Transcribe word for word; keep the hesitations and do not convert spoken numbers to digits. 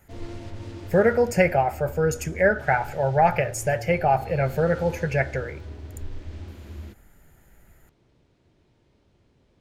Vertical takeoff refers to aircraft or rockets that take off in a vertical trajectory.